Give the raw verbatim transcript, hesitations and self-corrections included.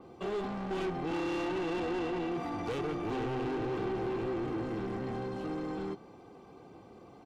Мой Бог дорогой.